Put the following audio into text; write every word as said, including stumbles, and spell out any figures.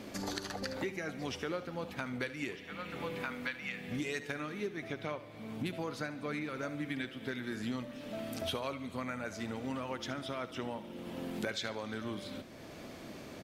یکی از مشکلات ما تنبلیه، مشکلات ما تنبلیه، بی‌اعتنایی به کتاب. میپرسن گاهی آدم میبینه تو تلویزیون سوال میکنن از این و اون، آقا چند ساعت شما در شبانه روز